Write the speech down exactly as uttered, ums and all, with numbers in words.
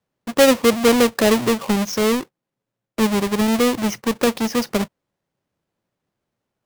El equipo de fútbol local de Honshu Evergrande disputa aquí sus partidos.